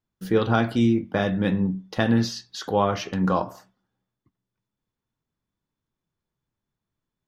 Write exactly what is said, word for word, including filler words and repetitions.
field hockey, badminton, tennis, squash, and golf.